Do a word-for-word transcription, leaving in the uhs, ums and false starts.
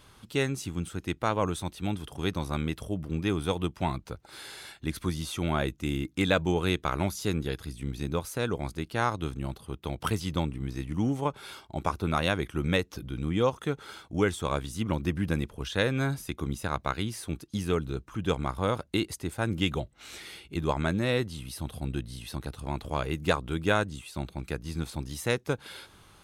week-end si vous ne souhaitez pas avoir le sentiment de vous trouver dans un métro bondé aux heures de pointe. L'exposition a été élaborée par l'ancienne directrice du musée d'Orsay, Laurence Descartes, devenue entre-temps présidente du musée du Louvre, en partenariat avec le Met de New York, où elle sera visible en début d'année prochaine. Ses commissaires à Paris sont Isolde Pludermacher et Stéphane Guégan. Édouard Manet, dix-huit cent trente-deux à dix-huit cent quatre-vingt-trois, et Edgar Degas, dix-huit cent trente-quatre à dix-neuf cent dix-sept,